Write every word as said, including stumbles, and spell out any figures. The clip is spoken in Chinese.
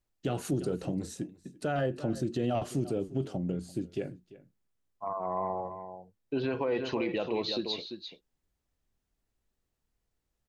要负责同时在同时间要负责不同的事件。哦，就是会处理比较多事情。